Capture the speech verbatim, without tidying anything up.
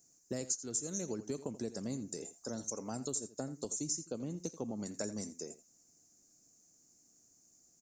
La explosión le golpeó completamente, transformándose tanto físicamente como mentalmente.